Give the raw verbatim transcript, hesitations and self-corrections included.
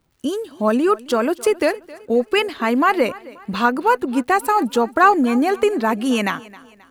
ᱤᱧ ᱦᱚᱞᱤᱣᱩᱰ ᱪᱚᱞᱚᱛ ᱪᱤᱛᱟᱹᱨ ᱳᱯᱮᱱᱦᱟᱭᱢᱟᱨ ᱨᱮ ᱵᱷᱟᱜᱽᱵᱟᱫ ᱜᱤᱛᱟ ᱥᱟᱣ ᱡᱚᱯᱲᱟᱣ ᱧᱮᱧᱮᱞ ᱛᱮᱧ ᱨᱟᱹᱜᱤ ᱮᱱᱟ ᱾